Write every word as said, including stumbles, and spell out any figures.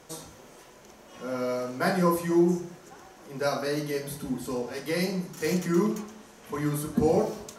uh, many of you in the away games too. So again, thank you for your support.